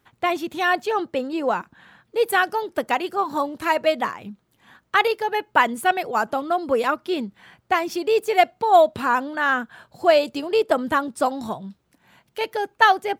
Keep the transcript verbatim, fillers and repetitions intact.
但是听众朋友啊，你知影讲，著甲你讲风台要来，啊，你搁要办啥物活动拢袂要紧，但是你即个布棚啦、会场你都毋通装潢。结果到这